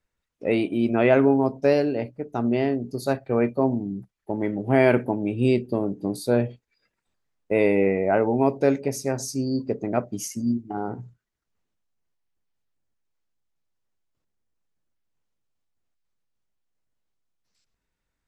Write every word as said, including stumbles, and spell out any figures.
y, y no hay algún hotel, es que también, tú sabes que voy con, con mi mujer, con mi hijito, entonces, eh, algún hotel que sea así, que tenga piscina.